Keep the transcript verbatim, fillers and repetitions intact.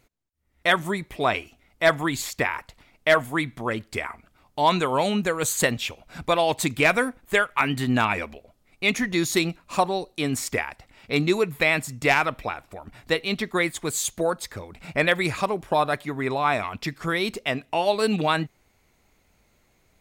Every play, every stat, every breakdown. On their own, they're essential, but altogether, they're undeniable. Introducing Huddle Instat, a new advanced data platform that integrates with Sports Code and every Huddle product you rely on to create an all-in-one